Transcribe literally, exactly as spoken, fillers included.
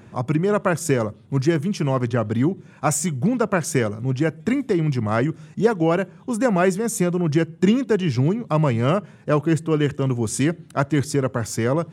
a primeira parcela no dia vinte e nove de abril, a segunda parcela no dia trinta e um de maio e agora os demais vencendo no dia trinta de junho, amanhã, é o que eu estou alertando você, a terceira parcela.